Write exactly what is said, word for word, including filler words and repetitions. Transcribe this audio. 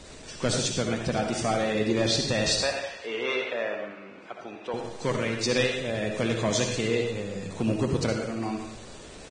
Questo ci permetterà di fare diversi test e ehm, appunto correggere eh, quelle cose che eh, comunque potrebbero non